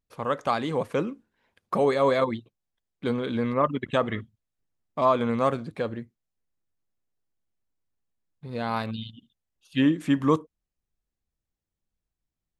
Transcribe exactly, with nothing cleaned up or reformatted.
اتفرجت عليه، هو فيلم قوي قوي قوي. ليون- ليوناردو دي كابريو. اه ليوناردو دي كابريو. يعني في في بلوت.